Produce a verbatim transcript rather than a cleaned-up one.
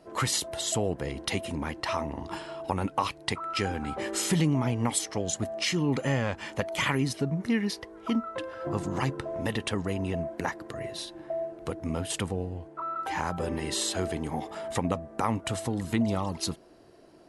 crisp sorbet taking my tongue on an Arctic journey, filling my nostrils with chilled air that carries the merest hint of ripe Mediterranean blackberries. But most of all, Cabernet Sauvignon from the bountiful vineyards of